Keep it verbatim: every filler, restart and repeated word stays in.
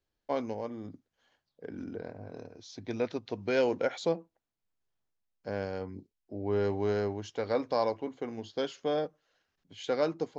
آه، إن هو ال- ال- السجلات الطبية والإحصاء. آم، و- و- واشتغلت على طول في المستشفى. اشتغلت